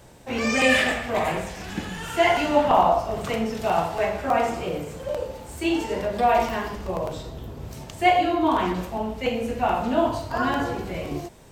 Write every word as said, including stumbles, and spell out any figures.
Being raised at Christ, set your heart on things above, where Christ is, seated at the right hand of God. Set your mind on things above, not on earthly things.